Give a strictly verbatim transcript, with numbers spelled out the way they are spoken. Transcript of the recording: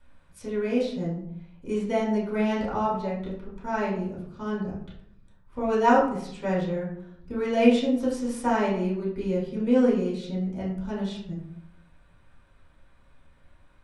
Consideration is then the grand object of propriety of conduct, for without this treasure the relations of society would be a humiliation and punishment.